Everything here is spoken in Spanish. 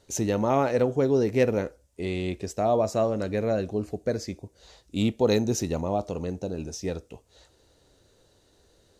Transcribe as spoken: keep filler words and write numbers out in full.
se llamaba, era un juego de guerra eh, que estaba basado en la guerra del Golfo Pérsico y por ende se llamaba Tormenta en el Desierto.